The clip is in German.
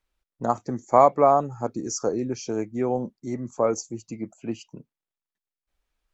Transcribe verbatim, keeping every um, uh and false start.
Nach dem Fahrplan hat die israelische Regierung ebenfalls wichtige Pflichten.